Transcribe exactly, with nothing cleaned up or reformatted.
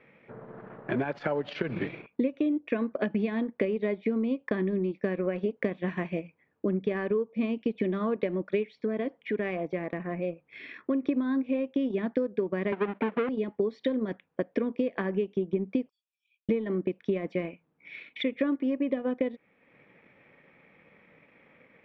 And that's how it should be. लेकिन Trump अभियान कई राज्यों में कानूनी कार्रवाई कर रहा है। उनके आरोप हैं कि चुनाव डेमोक्रेट्स द्वारा चुराया जा रहा है। उनकी मांग है कि या तो दोबारा गिनती हो या पोस्टल मतपत्रों के आगे की गिनती को निलंबित किया जाए। श्री ट्रंप ये भी दावा कर